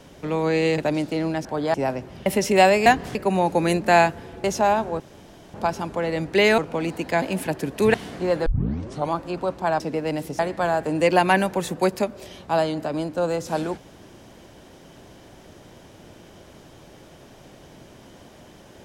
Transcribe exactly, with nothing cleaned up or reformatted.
Loe también tiene unas necesidades. Necesidades que, como comenta esa, pues, pasan por el empleo, por políticas, infraestructura y desde luego estamos aquí pues para una serie de necesidades y para tender la mano, por supuesto, al Ayuntamiento de Sanlúcar.